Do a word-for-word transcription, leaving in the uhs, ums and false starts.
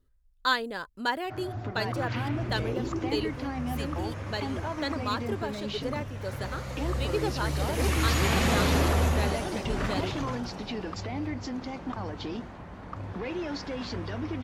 ఆయన మరాఠీ, పంజాబీ, తమిళం, తెలుగు, సింధీ మరియు తన మాతృభాష గుజరాతీతో సహా వివిధ భాషలలో అనేక ప్రామాణిక చిత్రాలలో నటించారు.